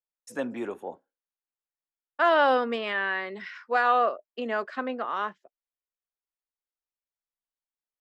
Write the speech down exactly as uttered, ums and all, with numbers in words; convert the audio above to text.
them beautiful? Oh man. Well, you know, coming off